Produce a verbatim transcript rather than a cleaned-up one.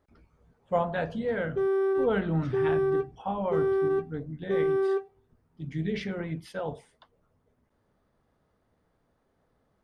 From that year, Tuvalu had the power to regulate the judiciary itself.